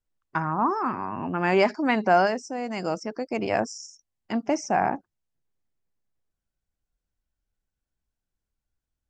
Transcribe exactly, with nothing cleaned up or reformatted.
Ah, no me habías comentado de ese negocio que querías empezar.